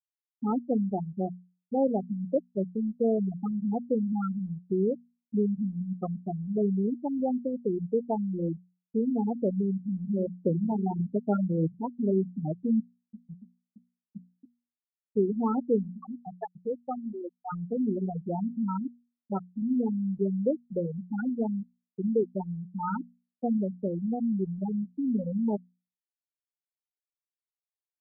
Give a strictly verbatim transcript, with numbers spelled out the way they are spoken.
Nói chung rằng rằng, đây là thành tích về kinh tế và văn hóa Trung Hoa hàng chứa, liên hệ cộng sản đầy đủ không gian tư tưởng của con người, khiến nó trở nên thành hợp để mà làm cho con người thoát ly khỏi tin. Chữ hóa truyền thống ở trong phía con người còn có nghĩa là giảm hóa, đọc thánh nhân dân đức để hóa dân, cũng được gần hóa, trong lịch sử năm nghìn năm thứ nửa một.